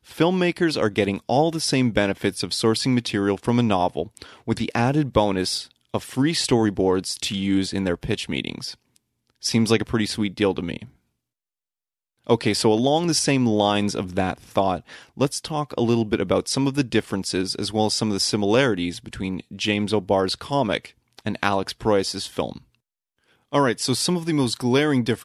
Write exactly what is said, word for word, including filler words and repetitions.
filmmakers are getting all the same benefits of sourcing material from a novel, with the added bonus of free storyboards to use in their pitch meetings. Seems like a pretty sweet deal to me. Okay, so along the same lines of that thought, let's talk a little bit about some of the differences as well as some of the similarities between James O'Barr's comic and Alex Proyas' film. Alright, so some of the most glaring differences